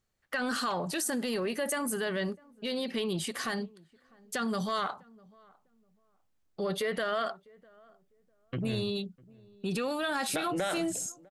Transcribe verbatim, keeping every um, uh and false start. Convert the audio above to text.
刚好就身边有一个这样子的人愿意陪你去看，这样的话，我觉得嗯哼，你你就让他去那那用心。